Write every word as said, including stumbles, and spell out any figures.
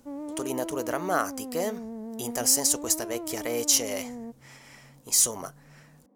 sottolineature drammatiche, in tal senso questa vecchia rece, insomma,